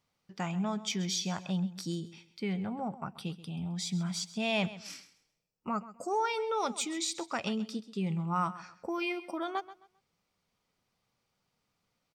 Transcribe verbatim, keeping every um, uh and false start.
舞台の中止や延期というのも、まあ、経験をしまして、まあ、公演の中止とか延期っていうのは、こういうコロナ